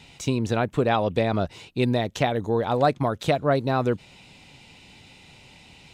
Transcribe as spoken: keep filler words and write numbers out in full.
teams, and I'd put Alabama in that category. I like Marquette right now. They're